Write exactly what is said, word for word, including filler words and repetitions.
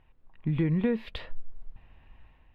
Lønløft